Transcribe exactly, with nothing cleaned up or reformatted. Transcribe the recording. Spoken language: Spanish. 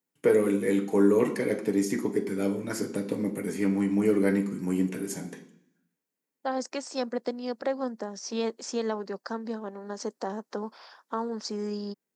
pero el, el color característico que te daba un acetato me parecía muy, muy orgánico y muy interesante. Sabes que siempre he tenido preguntas si, e- si el audio cambiaba en un acetato a un C D,